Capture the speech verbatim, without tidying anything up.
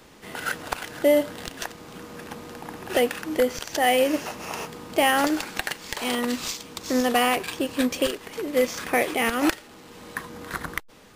the like this side down, and in the back you can tape this part down.